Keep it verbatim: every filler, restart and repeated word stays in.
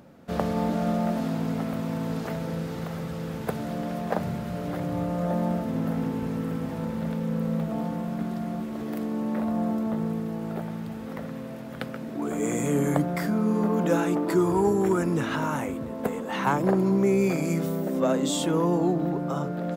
Where could I go and hide? They'll hang me if I show up.